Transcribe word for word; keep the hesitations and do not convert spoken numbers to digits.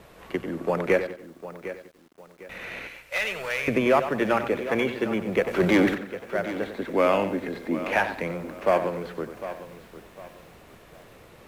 give you one guess. One guess. One guess. Anyway, the opera did not get finished, didn't even get produced, perhaps just as well, because the casting problems were